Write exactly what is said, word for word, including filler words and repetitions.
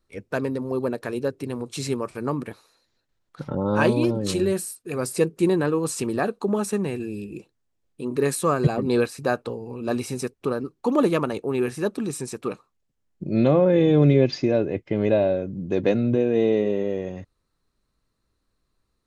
eh, también de muy buena calidad, tiene muchísimo renombre. Ahí en Ah, ya. Chile, Sebastián, ¿tienen algo similar? ¿Cómo hacen el ingreso a la universidad o la licenciatura? ¿Cómo le llaman ahí? ¿Universidad o licenciatura? No es universidad, es que mira, depende de,